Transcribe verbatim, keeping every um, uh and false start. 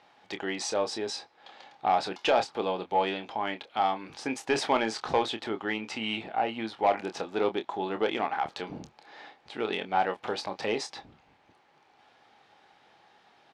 degrees Celsius. Uh, so just below the boiling point. Um, since this one is closer to a green tea, I use water that's a little bit cooler, but you don't have to. It's really a matter of personal taste.